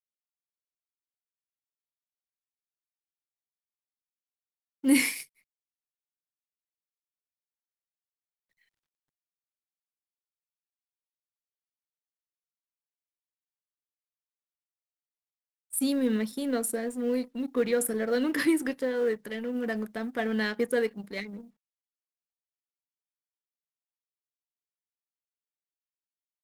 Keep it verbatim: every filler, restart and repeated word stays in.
Sí, me imagino, o sea, es muy, muy curioso. La verdad, nunca había escuchado de traer un orangután para una fiesta de cumpleaños.